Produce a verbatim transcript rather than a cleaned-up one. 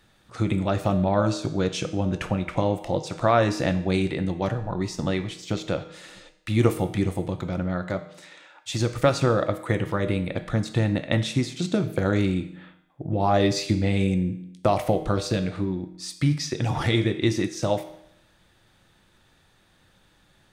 including Life on Mars, which won the twenty twelve Pulitzer Prize, and Wade in the Water more recently, which is just a beautiful, beautiful book about America. She's a professor of creative writing at Princeton, and she's just a very wise, humane, thoughtful person who speaks in a way that is itself